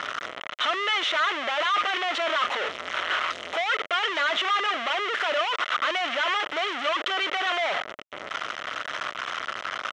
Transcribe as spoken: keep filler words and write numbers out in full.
હંમેશા દડા પર નજર રાખો. કોર્ટ પર નાચવાનું બંધ કરો અને રમતને યોગ્ય રીતે રમો.